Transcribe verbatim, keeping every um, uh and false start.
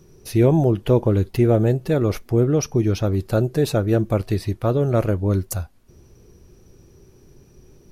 La acción multó colectivamente a los pueblos cuyos habitantes habían participado en la revuelta.